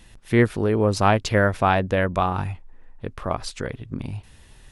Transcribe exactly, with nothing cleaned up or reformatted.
Fearfully was I terrified thereby. It prostrated me.